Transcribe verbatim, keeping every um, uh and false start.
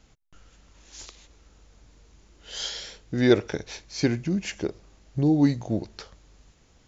верка сердючка новый год